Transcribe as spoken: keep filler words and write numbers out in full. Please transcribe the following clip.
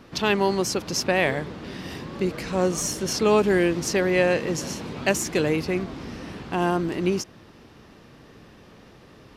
Time almost of despair, because the slaughter in Syria is escalating um, in East